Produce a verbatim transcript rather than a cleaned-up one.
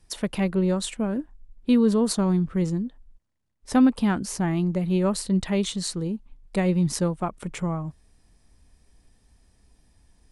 For Cagliostro, he was also imprisoned, some accounts saying that he ostentatiously gave himself up for trial.